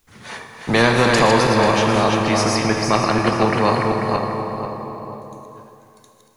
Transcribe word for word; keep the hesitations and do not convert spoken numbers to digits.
Mehrere tausend Menschen nahmen dieses Mitmachangebot wahr.